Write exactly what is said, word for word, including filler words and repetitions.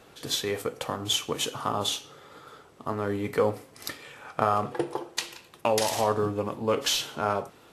to see if it turns, which it has, and there you go. Um, a lot harder than it looks. Uh,